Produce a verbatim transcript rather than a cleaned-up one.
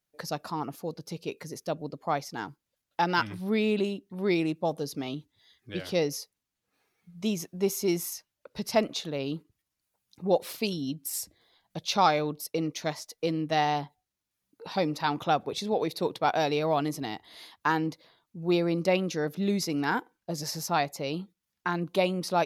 because I can't afford the ticket because it's double the price now. And that mm. really, really bothers me yeah. because these this is potentially what feeds a child's interest in their hometown club, which is what we've talked about earlier on, isn't it? And we're in danger of losing that as a society. And games like